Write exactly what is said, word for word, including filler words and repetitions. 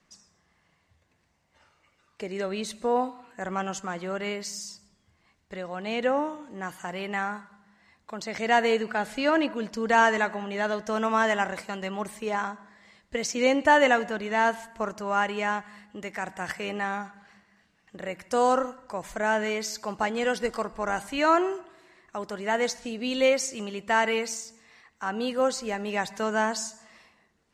Querido obispo, hermanos mayores, pregonero, nazarena, consejera de Educación y Cultura de la Comunidad Autónoma de la Región de Murcia, presidenta de la Autoridad Portuaria de Cartagena, rector, cofrades, compañeros de corporación, autoridades civiles y militares, amigos y amigas todas,